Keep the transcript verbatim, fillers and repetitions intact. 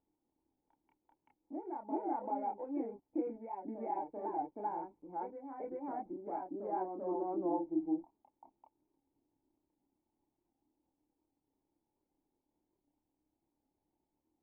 mụ na gbara onye nke iri atọ na klaasị ha ebe ha dịkwa iri atọ n'ọnụọgụgụ.